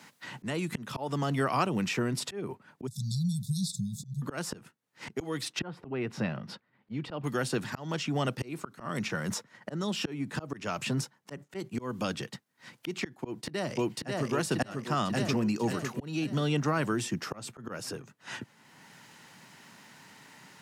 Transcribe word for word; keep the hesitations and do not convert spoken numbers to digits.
Now you can call them on your auto insurance too with the Name Your Price tool from Progressive. It works just the way it sounds. You tell Progressive how much you want to pay for car insurance, and they'll show you coverage options that fit your budget. Get your quote today, quote today at Progressive dot com and join the over twenty-eight million drivers who trust Progressive.